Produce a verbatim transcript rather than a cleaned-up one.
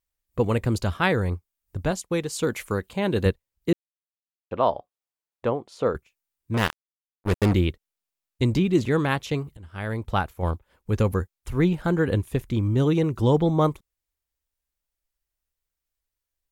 But when it comes to hiring, the best way to search for a candidate is at all. Don't search, match with Indeed. Indeed is your matching and hiring platform with over three hundred fifty million global monthly